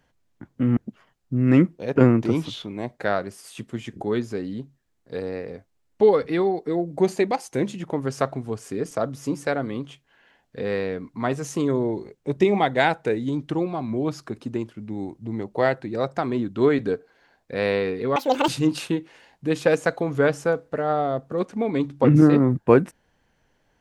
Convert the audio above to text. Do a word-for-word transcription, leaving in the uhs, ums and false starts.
Hum, nem É tanto assim. tenso, né, cara, esses tipos de coisa aí. É... Pô, eu, eu gostei bastante de conversar com você, sabe? Sinceramente. É, mas assim, eu, eu tenho uma gata e entrou uma mosca aqui dentro do, do meu quarto e ela tá meio doida. É, eu acho melhor a gente deixar essa conversa para para outro momento, pode ser? Não, pode